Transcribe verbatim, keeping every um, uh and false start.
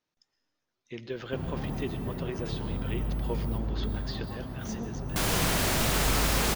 Il devrait profiter d'une motorisation hybride provenant de son actionnaire Mercedes-Benz.